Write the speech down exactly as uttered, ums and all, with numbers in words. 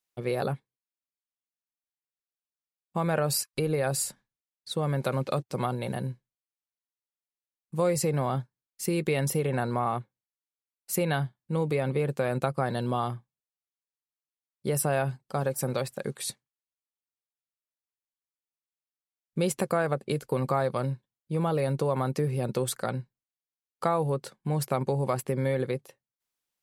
vielä. Homeros Ilias, suomentanut Otto Manninen. Voi sinua, siipien sirinän maa. Sinä, Nubian virtojen takainen maa. Jesaja kahdeksantoista yksi. Mistä kaivat itkun kaivon, jumalien tuoman tyhjän tuskan? Kauhut mustan puhuvasti mylvit.